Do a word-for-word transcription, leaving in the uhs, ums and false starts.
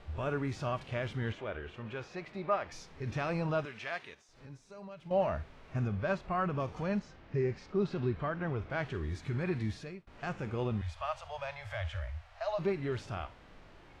buttery soft cashmere sweaters from just sixty bucks, Italian leather jackets, and so much more. And the best part about Quince, they exclusively partner with factories committed to safe, ethical, and responsible manufacturing. Elevate your style.